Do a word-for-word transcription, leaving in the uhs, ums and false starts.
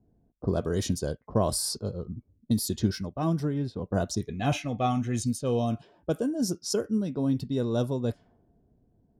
collaborations that cross uh, institutional boundaries or perhaps even national boundaries and so on. But then there's certainly going to be a level that